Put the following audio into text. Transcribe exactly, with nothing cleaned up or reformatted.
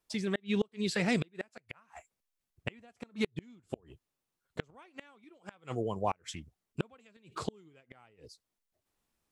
season, maybe you look and you say, hey, maybe that's a guy. Maybe that's going to be a dude for you. Because right now, you don't have a number one wide receiver. Nobody has any clue who that guy is.